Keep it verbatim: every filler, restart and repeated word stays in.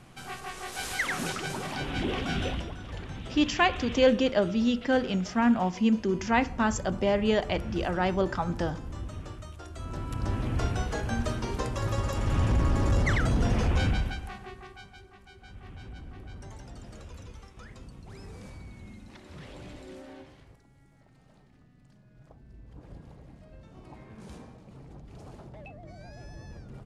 He tried to tailgate a vehicle in front of him to drive past a barrier at the arrival counter.